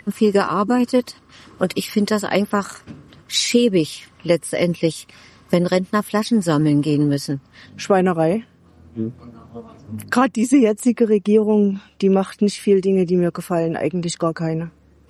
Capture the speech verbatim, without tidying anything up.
viel gearbeitet und ich finde das einfach schäbig letztendlich, wenn Rentner Flaschen sammeln gehen müssen. Schweinerei. Hm. Gerade diese jetzige Regierung, die macht nicht viele Dinge, die mir gefallen, eigentlich gar keine.